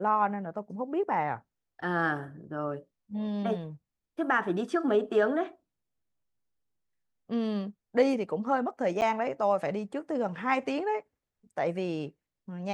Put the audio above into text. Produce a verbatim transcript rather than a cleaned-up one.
lo nên là tôi cũng không biết bà à. À rồi. Ừ. Ê, thế bà phải đi trước mấy tiếng đấy? Ừ, đi thì cũng hơi mất thời gian đấy, tôi phải đi trước tới gần hai tiếng đấy. Tại vì nhà